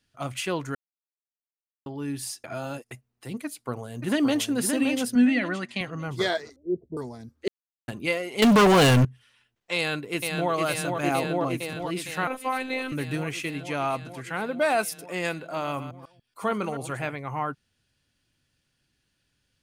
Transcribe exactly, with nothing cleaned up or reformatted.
of children loose. Uh, I think it's Berlin. Do they Berlin. mention the Do city in this movie? I really can't remember. Yeah, it's Berlin. Yeah, in Berlin. And it's and more or less about and, like and, police and, trying to find him. They're doing a shitty job, but they're trying their best. And um, criminals are having a hard